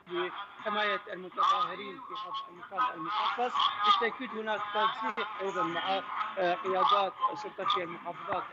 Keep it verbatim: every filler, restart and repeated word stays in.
لحماية المتظاهرين في هذا المكان المخصص. بالتأكيد هناك تنسيق أيضا مع قيادات سلطة المحافظات